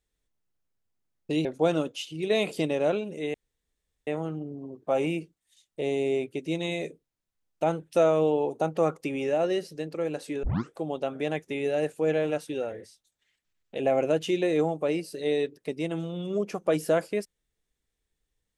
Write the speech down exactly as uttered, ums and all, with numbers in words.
Sí, bueno, Chile en general eh, es un país eh, que tiene tanto, tantas actividades dentro de la ciudad como también actividades fuera de las ciudades. Eh, La verdad, Chile es un país eh, que tiene muchos paisajes